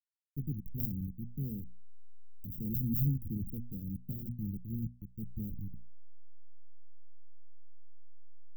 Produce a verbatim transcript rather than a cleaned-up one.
ספר בכלל, אני חושב שהשאלה מהי פילוסופיה, מתי אנחנו מדברים על פילוסופיה